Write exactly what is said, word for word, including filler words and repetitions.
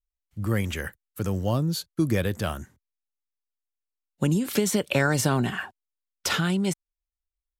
Grainger, for the ones who get it done. When you visit Arizona, time is